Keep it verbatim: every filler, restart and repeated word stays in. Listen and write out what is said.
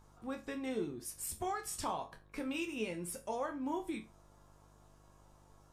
with the news, sports talk, comedians, or movie